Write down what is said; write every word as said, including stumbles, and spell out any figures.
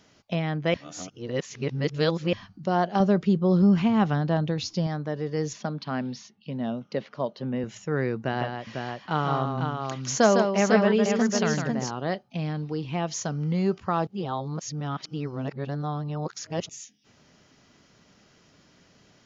and they uh-huh. see this, but other people who haven't understand that it is sometimes, you know, difficult to move through. But but um, um, so, so everybody's, so everybody's concerned, concerned about it, and we have some new projects.